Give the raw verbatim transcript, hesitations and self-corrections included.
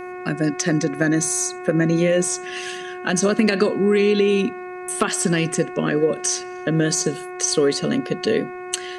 I've attended Venice for many years. And so I think I got really fascinated by what immersive storytelling could do.